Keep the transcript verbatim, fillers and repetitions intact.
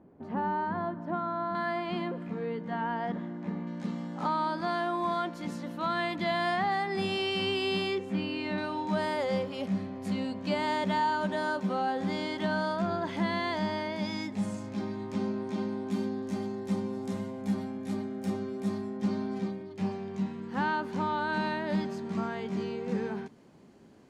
Have time for that. All I want is to find an easier way to get out of our little heads. Have hearts, my dear.